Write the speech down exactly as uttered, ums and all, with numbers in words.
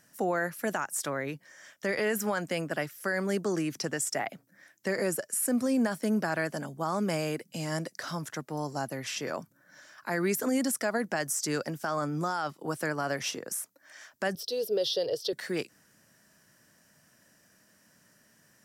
For, for that story, there is one thing that I firmly believe to this day. There is simply nothing better than a well-made and comfortable leather shoe. I recently discovered Bedstu and fell in love with their leather shoes. Bedstu's mission is to create